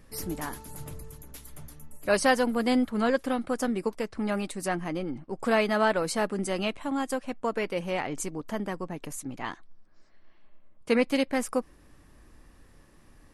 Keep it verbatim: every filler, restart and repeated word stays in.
있습니다. 러시아 정부는 도널드 트럼프 전 미국 대통령이 주장하는 우크라이나와 러시아 분쟁의 평화적 해법에 대해 알지 못한다고 밝혔습니다. 드미트리 페스코프